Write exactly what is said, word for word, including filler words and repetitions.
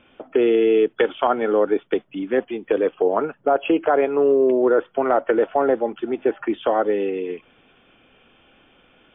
pe persoanelor respective prin telefon. La cei care nu răspund la telefon le vom trimite scrisoare